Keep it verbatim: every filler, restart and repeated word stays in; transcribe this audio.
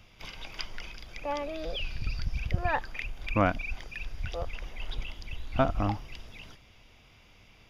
Daddy, look. What? Look. Uh-oh.